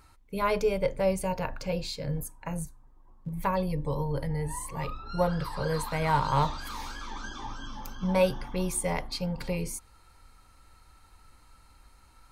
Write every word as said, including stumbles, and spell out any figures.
the idea that those adaptations, as valuable and as like wonderful as they are, make research inclusive.